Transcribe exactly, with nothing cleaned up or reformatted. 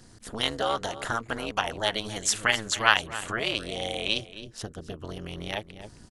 Swindled the company by letting his friends ride free, eh? Said the Bibliomaniac.